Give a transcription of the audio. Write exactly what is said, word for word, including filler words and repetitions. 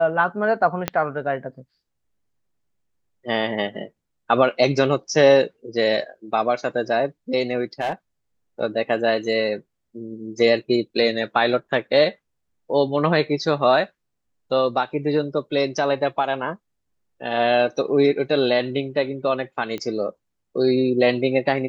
লাত মারে তখন স্টার্ট ওঠে গাড়িটাতে। হ্যাঁ হ্যাঁ হ্যাঁ। আবার একজন হচ্ছে যে বাবার সাথে যায় প্লেনে উঠা, তো দেখা যায় যে উম, যে আর কি প্লেনে পাইলট থাকে, ও মনে হয় কিছু হয়, তো বাকি দুজন তো প্লেন চালাতে পারে না। আহ, তো ওই ওটার ল্যান্ডিংটা কিন্তু অনেক ফানি ছিল। ওই ল্যান্ডিং এর কাহিনী